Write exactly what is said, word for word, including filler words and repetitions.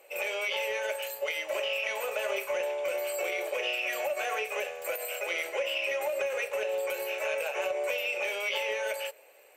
New Year, we wish you a Merry Christmas. We wish you a Merry Christmas. We wish you a Merry Christmas and a Happy New Year.